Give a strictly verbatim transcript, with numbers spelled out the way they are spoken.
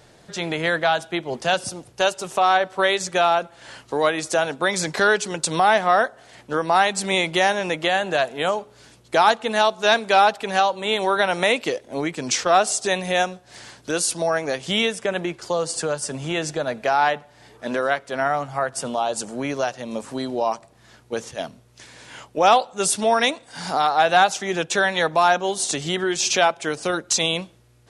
To hear God's people testify, praise God for what He's done. It brings encouragement to my heart. It reminds me again and again that, you know, God can help them, God can help me, and we're going to make it. And we can trust in Him this morning that He is going to be close to us and He is going to guide and direct in our own hearts and lives if we let Him, if we walk with Him. Well, this morning, uh, I'd ask for you to turn your Bibles to Hebrews chapter thirteen.